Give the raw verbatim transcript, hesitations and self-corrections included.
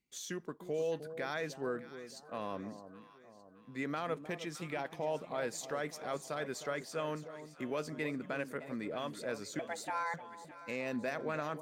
super cold. Guys were um, the amount of pitches he got called as strikes outside the strike zone. He wasn't getting the benefit from the umps as a superstar, and that went on